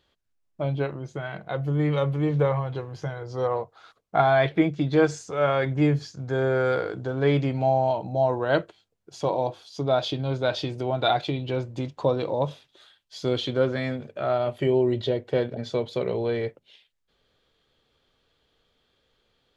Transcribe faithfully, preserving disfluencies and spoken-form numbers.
Hundred percent. I believe I believe that hundred percent as well. Uh, I think it just uh gives the the lady more more rep, sort of, so that she knows that she's the one that actually just did call it off, so she doesn't uh feel rejected in some sort of way.